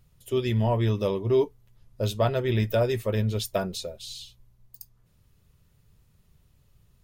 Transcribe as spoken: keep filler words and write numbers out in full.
A l'estudi mòbil del grup es van habilitar diferents estances.